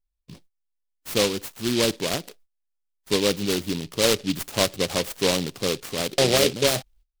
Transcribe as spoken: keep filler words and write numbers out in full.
So it's three white, black for Legendary Human Cleric. We just talked about how strong the Cleric tribe is. Oh, white, black.